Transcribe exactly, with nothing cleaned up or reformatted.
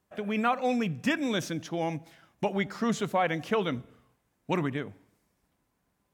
that we not only didn't listen to him, but we crucified and killed him. What do we do?